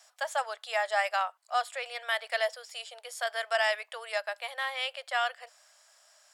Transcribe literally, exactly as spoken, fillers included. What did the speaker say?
तस्वुर किया जाएगा। ऑस्ट्रेलियन मेडिकल एसोसिएशन के सदर बराए विक्टोरिया का कहना है कि चार घंटे